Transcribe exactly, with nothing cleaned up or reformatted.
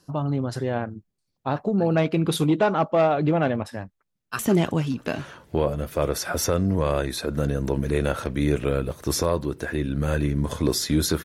Bang nih Mas Rian. Aku mau naikin kesulitan apa gimana nih Mas Rian? سناء وهيبة. وأنا فارس حسن، ويسعدنا أن ينضم إلينا خبير الاقتصاد والتحليل المالي مخلص يوسف.